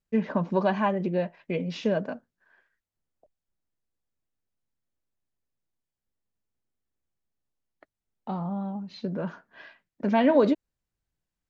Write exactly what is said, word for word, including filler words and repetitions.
就是很符合他的这个人设的。哦，是的，反正我就